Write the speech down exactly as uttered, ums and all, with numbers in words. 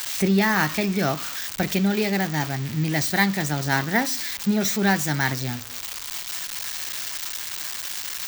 Trià aquell lloc perquè no li agradaven ni les branques dels arbres ni els forats de marge.